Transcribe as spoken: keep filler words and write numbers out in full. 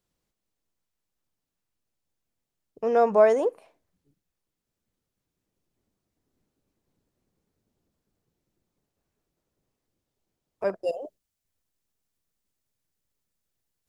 ¿Un onboarding? Ok.